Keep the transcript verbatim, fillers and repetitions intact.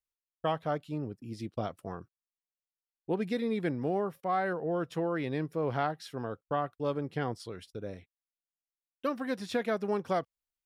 rock hiking with Easy Platform. We'll be getting even more fire oratory and info hacks from our croc-loving counselors today. Don't forget to check out the One Clap